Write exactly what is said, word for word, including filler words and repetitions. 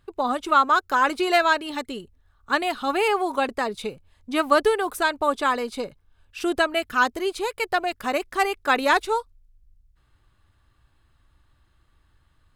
પહોંચવામાં કાળજી લેવાની હતી અને હવે એવું ઘડતર છે, જે વધુ નુકસાન પહોંચાડે છે. શું તમને ખાતરી છે કે તમે ખરેખર એક કડિયા છો?